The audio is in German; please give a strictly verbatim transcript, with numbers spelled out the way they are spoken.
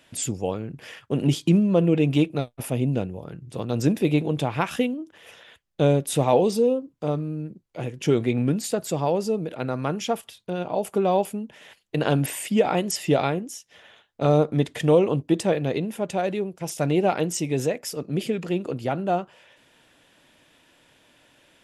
zu wollen und nicht immer nur den Gegner verhindern wollen. So, und dann sind wir gegen Unterhaching äh, zu Hause, ähm, äh, Entschuldigung, gegen Münster zu Hause mit einer Mannschaft äh, aufgelaufen, in einem vier eins vier eins, äh, mit Knoll und Bitter in der Innenverteidigung, Castaneda einzige Sechs und Michelbrink und Janda